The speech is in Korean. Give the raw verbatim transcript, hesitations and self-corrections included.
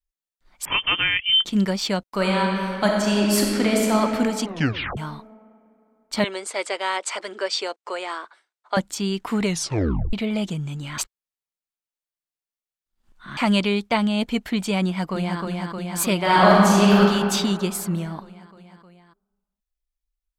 긴 것이 없고야 어찌 수풀에서 부르짖겠느냐. 젊은 사자가 잡은 것이 없고야 어찌 굴에서 이를 내겠느냐. 향해를 땅에 베풀지 아니하고야 새가 어찌 거기 튀겠으며